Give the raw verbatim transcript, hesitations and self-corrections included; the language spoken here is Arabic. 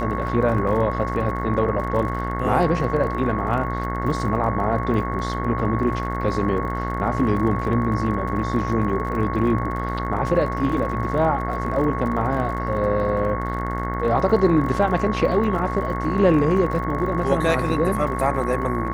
يعني الاخيره اللي هو خد فيها اتنين دوري الابطال. معاه يا باشا فرقه تقيله، معاه في نص الملعب معاه توني كروس، لوكا مودريتش، كازيميرو، معاه في الهجوم كريم بنزيما، فينيسيوس جونيور، رودريجو، معاه فرقه تقيله. في الدفاع في الاول كان معاه آه اعتقد ان الدفاع ما كانش قوي، معاه فرقه تقيله اللي هي كانت موجوده مثلا. هو كده كده الدفاع بتاعنا دايما